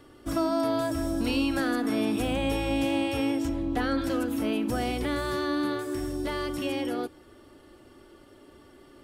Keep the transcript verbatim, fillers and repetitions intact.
Mi madre es tan dulce y buena, la quiero.